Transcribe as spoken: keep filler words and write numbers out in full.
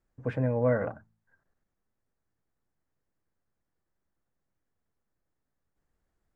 不是那个味儿了。